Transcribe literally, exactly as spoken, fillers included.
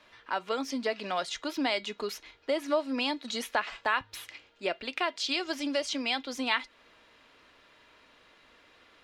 avanço em diagnósticos médicos, desenvolvimento de startups e aplicativos e investimentos em arte